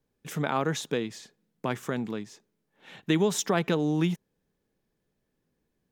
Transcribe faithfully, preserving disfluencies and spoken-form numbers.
from outer space by friendlies. They will strike a lethal